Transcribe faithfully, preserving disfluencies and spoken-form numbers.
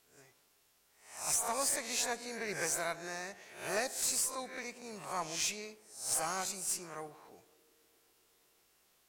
A stalo se, když nad tím byli bezradné, hle, přistoupili k ním dva muži v zářícím rouchu.